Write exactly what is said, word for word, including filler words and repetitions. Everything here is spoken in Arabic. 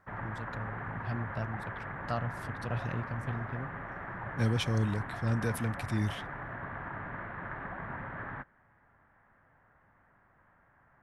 المذاكرة والهم بتاع المذاكرة. تعرف اقتراح لأي كام فيلم كده؟ يا باشا اقول لك في عندي افلام كتير.